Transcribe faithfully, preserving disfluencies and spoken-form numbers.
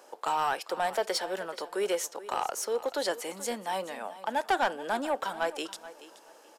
とか人前に立って喋るの得意ですとかそういうことじゃ全然ないのよ。あなたが何を考えて生き